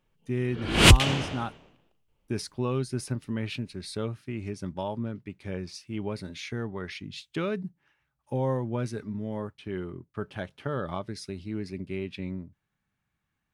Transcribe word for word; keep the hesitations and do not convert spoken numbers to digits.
Did Hans not disclose this information to Sophie, his involvement, because he wasn't sure where she stood? Or was it more to protect her? Obviously, he was engaging